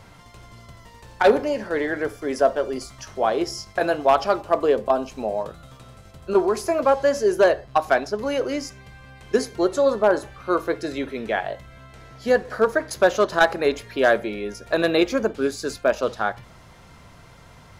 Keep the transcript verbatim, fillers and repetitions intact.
I would need Herdier to freeze up at least twice, and then Watchog probably a bunch more. And the worst thing about this is that, offensively at least, this Blitzle is about as perfect as you can get. He had perfect special attack and H P I Vs, and a nature that boosts his special attack.